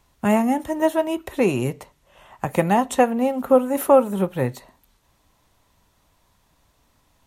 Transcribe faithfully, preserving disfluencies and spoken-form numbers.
Mae angen penderfynu pryd ac yna trefnu'n cwrdd i ffwrdd rhywbryd.